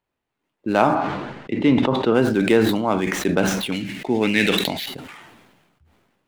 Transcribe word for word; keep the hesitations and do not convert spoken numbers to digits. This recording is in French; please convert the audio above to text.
Là était une forteresse de gazon avec ses bastions, couronnés d'hortensias.